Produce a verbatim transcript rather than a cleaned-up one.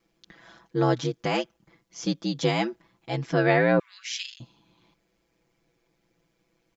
Logitech, Citigem, and Ferrero Rocher.